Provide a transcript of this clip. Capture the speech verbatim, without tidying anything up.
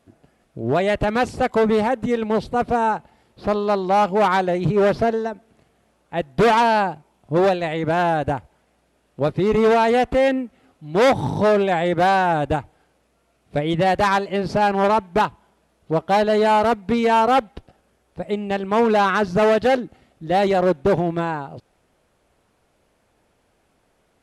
ويتمسك بهدي المصطفى صلى الله عليه وسلم. الدعاء هو العبادة، وفي رواية مخ العبادة. فإذا دعا الإنسان ربه وقال يا ربي يا رب، فإن المولى عز وجل لا يردهما.